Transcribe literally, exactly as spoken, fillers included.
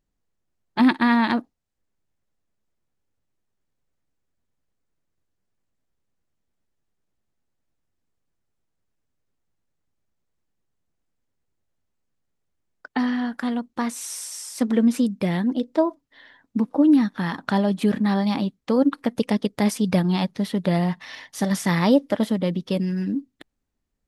Ah, ah, ah, kalau pas sebelum sidang itu bukunya, Kak. Kalau jurnalnya itu ketika kita sidangnya itu sudah selesai, terus sudah bikin